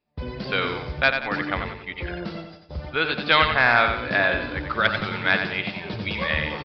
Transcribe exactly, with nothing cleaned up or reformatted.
So that's more to come in the future. For those that don't have as aggressive an imagination as we may,